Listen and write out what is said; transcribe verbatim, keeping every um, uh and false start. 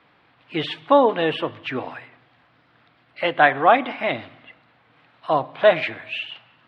is fullness of joy. At thy right hand are pleasures